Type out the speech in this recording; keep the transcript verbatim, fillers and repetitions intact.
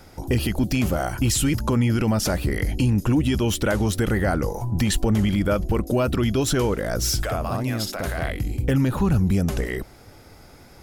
Ejecutiva y suite con hidromasaje. Incluye dos tragos de regalo. Disponibilidad por cuatro y doce horas. Cabañas Tajay. El mejor ambiente